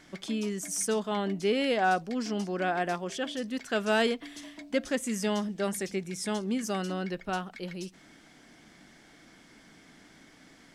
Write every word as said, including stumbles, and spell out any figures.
qui se rendait à Bujumbura à la recherche du travail. Des précisions dans cette édition mise en onde par Eric.